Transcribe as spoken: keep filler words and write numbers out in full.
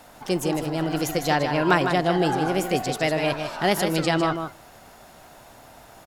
Che insieme finiamo di festeggiare, che ormai già da un mese si festeggia, spero che adesso cominciamo